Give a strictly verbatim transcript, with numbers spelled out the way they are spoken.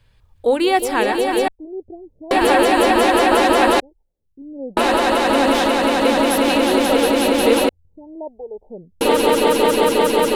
ওড়িয়া ছাড়া সংলাপ বলেছেন।